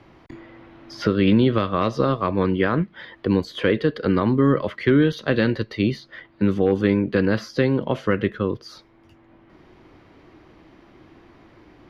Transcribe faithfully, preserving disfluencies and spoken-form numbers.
Srinivasa Ramanyan demonstrated a number of curious identities involving the nesting of radicals.